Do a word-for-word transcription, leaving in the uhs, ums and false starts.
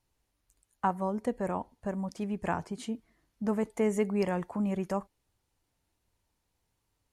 A volte però, per motivi pratici, dovette eseguire alcuni ritocchi